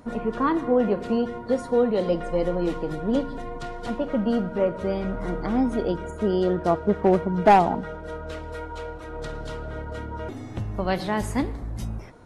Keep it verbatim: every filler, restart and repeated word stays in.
If you can't hold your feet, just hold your legs wherever you can reach and take a deep breath in, and as you exhale, drop your forehead down. For Vajrasana,